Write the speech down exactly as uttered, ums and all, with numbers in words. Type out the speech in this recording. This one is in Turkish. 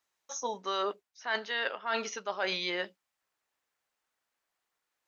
Nasıldı? Sence hangisi daha iyi?